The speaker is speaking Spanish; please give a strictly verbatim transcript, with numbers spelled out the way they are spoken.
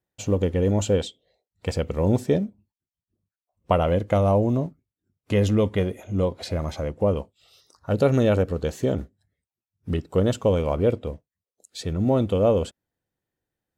lo que queremos es que se pronuncien para ver cada uno qué es lo que, lo que será más adecuado. Hay otras medidas de protección. Bitcoin es código abierto. Si en un momento dado